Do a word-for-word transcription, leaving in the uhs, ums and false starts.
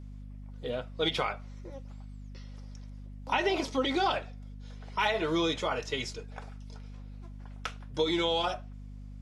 Yeah, let me try it. I think it's pretty good. I had to really try to taste it. But you know what?